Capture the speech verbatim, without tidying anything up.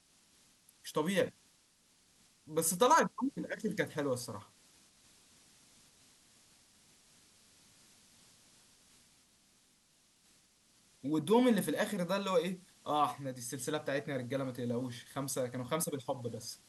مش طبيعي. بس طلعت في الاخر كانت حلوه الصراحه. والدوم اللي في الاخر ده اللي هو ايه، اه احنا دي السلسله بتاعتنا يا رجاله ما تقلقوش، خمسه كانوا خمسه بالحب بس.